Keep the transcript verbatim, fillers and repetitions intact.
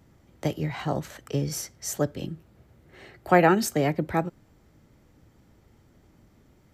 that your health is slipping. Quite honestly, I could probably